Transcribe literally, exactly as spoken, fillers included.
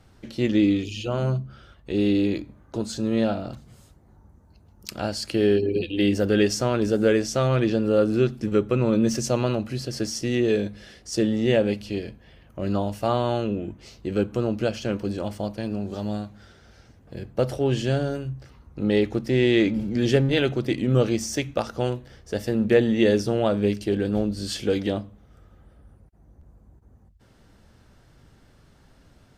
que les gens et continuer à, à ce que les adolescents, les adolescents, les jeunes adultes ne veulent pas non- nécessairement non plus s'associer, euh, se lier avec euh, un enfant ou ils veulent pas non plus acheter un produit enfantin, donc vraiment euh, pas trop jeune. Mais côté, j'aime bien le côté humoristique par contre, ça fait une belle liaison avec euh, le nom du slogan.